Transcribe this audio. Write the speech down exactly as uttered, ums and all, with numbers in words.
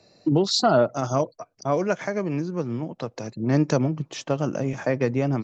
بص، ه- هقول لك حاجة بالنسبة للنقطة بتاعت إن أنت ممكن تشتغل أي حاجة دي. أنا